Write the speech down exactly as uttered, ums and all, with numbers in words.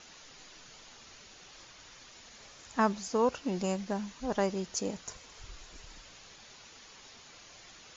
обзор лего раритет